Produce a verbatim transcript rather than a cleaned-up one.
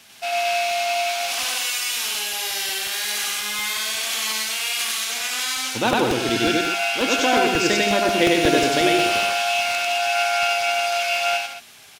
Well, that worked pretty good. Let's try with the same type of paper that it's made from.